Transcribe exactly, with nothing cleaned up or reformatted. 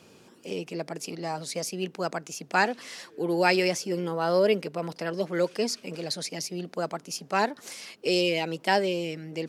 Eh, que la, la sociedad civil pueda participar. Uruguay hoy ha sido innovador en que podamos tener dos bloques, en que la sociedad civil pueda participar. Eh, a mitad de, del